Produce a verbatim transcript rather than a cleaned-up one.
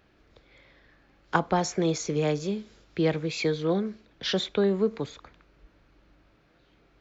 опасные связи первый сезон шестой выпуск